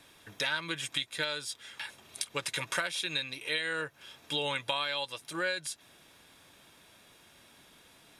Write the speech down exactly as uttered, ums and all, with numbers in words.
damaged because with the compression and the air blowing by all the threads,